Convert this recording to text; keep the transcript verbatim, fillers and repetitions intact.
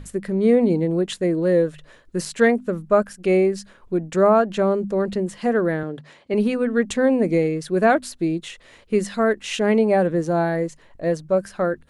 the communion in which they lived. The strength of Buck's gaze would draw John Thornton's head around, and he would return the gaze without speech, his heart shining out of his eyes as Buck's heart